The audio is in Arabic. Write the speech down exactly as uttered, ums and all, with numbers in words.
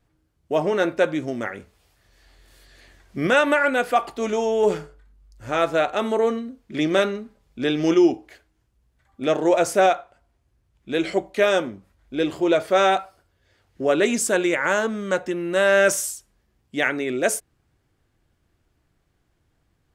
وهنا انتبهوا معي، ما معنى فاقتلوه؟ هذا أمر لمن؟ للملوك، للرؤساء، للحكام، للخلفاء، وليس لعامة الناس. يعني لست